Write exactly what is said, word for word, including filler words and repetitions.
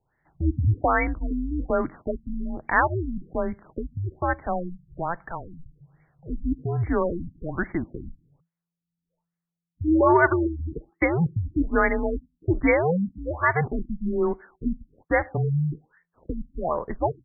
Find quotes taking album quotes dot com if you enjoy number shooting. Hello everyone, thanks for joining us. Today we have an interview with Stephanie Sinclair. Is that